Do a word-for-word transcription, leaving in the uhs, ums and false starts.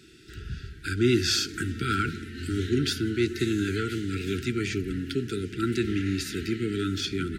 A més, en part, alguns també tenen a veure amb la relativa joventut de la planta administrativa valenciana.